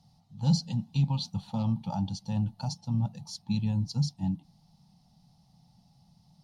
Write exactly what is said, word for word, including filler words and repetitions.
This enables the firm to understand customer experiences and